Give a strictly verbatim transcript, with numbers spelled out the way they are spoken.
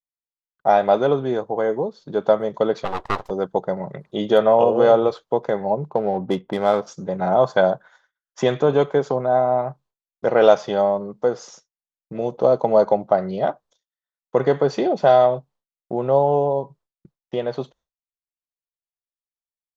Además de los videojuegos, yo también colecciono cartas de Pokémon. Y yo no veo a Oh, los Pokémon como víctimas de nada. O sea, siento yo que es una relación, pues, mutua como de compañía. Porque, pues sí, o sea, uno tiene sus